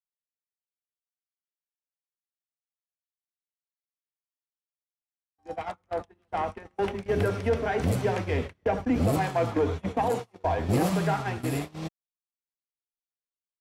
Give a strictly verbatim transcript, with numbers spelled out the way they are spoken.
Starke motiviert der vierunddreißigjährige. Der fliegt noch einmal kurz. Die Faust gefallen. Erster Gang eingelegt.